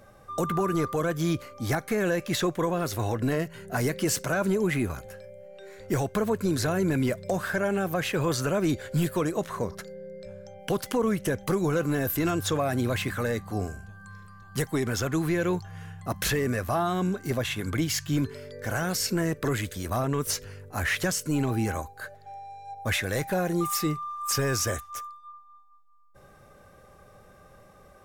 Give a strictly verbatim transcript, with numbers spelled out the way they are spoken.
Odborně poradí, jaké léky jsou pro vás vhodné a jak je správně užívat. Jeho prvotním zájmem je ochrana vašeho zdraví, nikoli obchod. Podporujte průhledné financování vašich léků. Děkujeme za důvěru a přejeme vám i vašim blízkým krásné prožití Vánoc a šťastný nový rok. Vaše lékárnici C Z.